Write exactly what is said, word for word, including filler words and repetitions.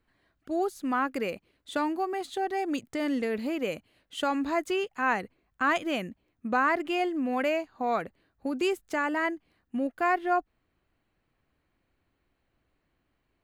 ᱯᱩᱥᱼᱢᱟᱜᱽ ᱨᱮ ᱥᱚᱝᱜᱚᱢᱮᱥᱥᱚᱨ ᱨᱮ ᱢᱤᱫᱴᱟᱝ ᱞᱟᱹᱲᱦᱟᱹᱭ ᱨᱮ ᱥᱚᱢᱵᱷᱟᱡᱤ ᱟᱨ ᱟᱡ ᱨᱮᱱ ᱵᱟᱨ ᱜᱮᱞ ᱢᱚᱬᱮ ᱦᱚᱲ ᱦᱩᱫᱤᱥ ᱪᱟᱞ ᱟᱱ ᱢᱩᱠᱟᱨᱨᱚᱵᱽ